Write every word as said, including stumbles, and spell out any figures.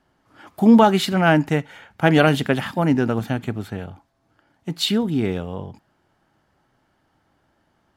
공부하기 싫은 아이한테 밤 열한 시까지 학원이 된다고 생각해 보세요. 지옥이에요.